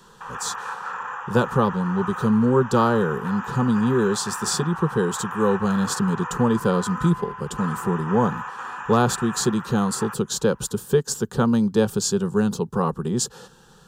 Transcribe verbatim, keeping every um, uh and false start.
That's, that problem will become more dire in coming years as the city prepares to grow by an estimated twenty thousand people by twenty forty-one. Last week, City Council took steps to fix the coming deficit of rental properties.